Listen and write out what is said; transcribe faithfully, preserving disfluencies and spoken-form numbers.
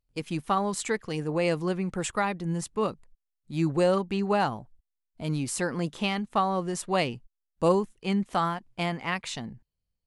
If you follow strictly the way of living prescribed in this book, you will be well, and you certainly can follow this way, both in thought and action.